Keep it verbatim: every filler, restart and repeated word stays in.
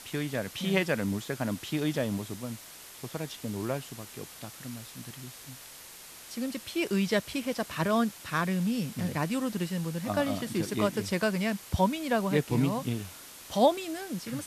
피의자를 피해자를 물색하는 피의자의 모습은 소설하치게 놀랄 수밖에 없다. 그런 말씀드리겠습니다. 지금 이제 피의자, 피해자 발언 발음이 네. 라디오로 들으시는 분들 헷갈리실 아, 아, 수 있을 저, 것 같아서 예, 제가 그냥 범인이라고 할게요. 예, 범인, 예. 범인은 지금